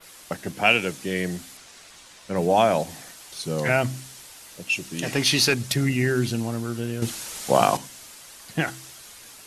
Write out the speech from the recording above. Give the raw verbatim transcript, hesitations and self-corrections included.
a competitive game in a while. So yeah, that should be. I think she said two years in one of her videos. Wow. Yeah.